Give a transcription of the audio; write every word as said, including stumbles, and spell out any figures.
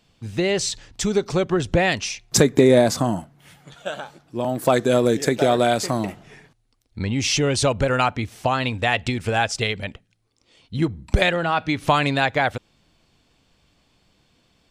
this to the Clippers bench. Take their ass home. Long flight to L A. Take y'all ass home. I mean, you sure as hell better not be fining that dude for that statement. You better not be fining that guy for